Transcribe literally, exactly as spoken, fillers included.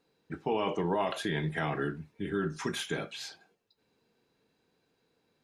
To pull out the rocks he encountered, he heard footsteps.